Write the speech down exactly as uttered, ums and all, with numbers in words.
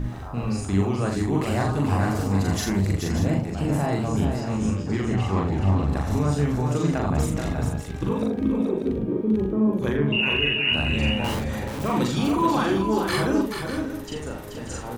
음. 이걸 가지고 계약금 반환성을 제출했기 때문에 행사의 혐의, 뭐 이렇게 기소가 되는 겁니다. 부동산 뭐 좀 이따가 말씀드리겠습니다. 부동산 부동산 관련 관련. 네. 그러면 이거 말고 다른 다른 제자 제자